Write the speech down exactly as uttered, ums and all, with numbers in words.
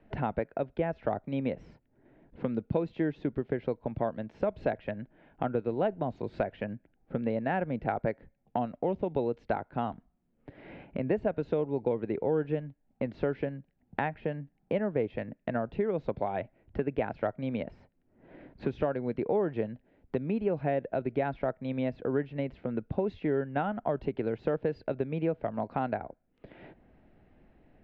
topic of gastrocnemius. From the posterior superficial compartment subsection under the leg muscle section from the anatomy topic on orthobullets dot com. In this episode, we'll go over the origin, insertion, action, innervation, and arterial supply to the gastrocnemius. So starting with the origin, the medial head of the gastrocnemius originates from the posterior non-articular surface of the medial femoral condyle.